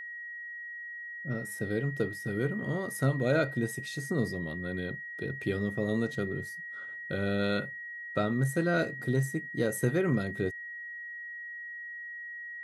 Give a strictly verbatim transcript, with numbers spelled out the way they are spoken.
Ha, severim tabii severim ama sen bayağı klasik işçisin o zaman. Hani pi- piyano falan da çalıyorsun. Ee, Ben mesela klasik ya severim ben klasik.